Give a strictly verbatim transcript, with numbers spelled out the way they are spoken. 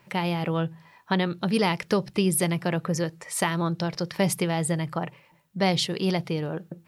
kájáról, hanem a világ top tíz zenekara között számon tartott fesztiválzenekar belső életéről,